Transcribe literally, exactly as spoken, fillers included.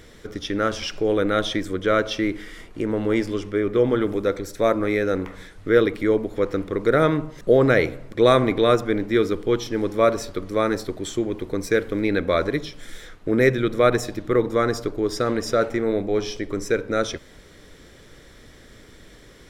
Naše škole, naši izvođači, imamo izložbe u Domoljubu, dakle stvarno jedan veliki obuhvatan program. Onaj glavni glazbeni dio započinjemo dvadesetog dvanaestog u subotu koncertom Nine Badrić. U nedjelju dvadeset prvog dvanaestog u osamnaest sati imamo božićni koncert našeg